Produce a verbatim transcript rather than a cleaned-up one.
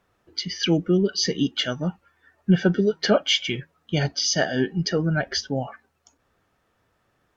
to throw bullets at each other, and if a bullet touched you, you had to sit out until the next war.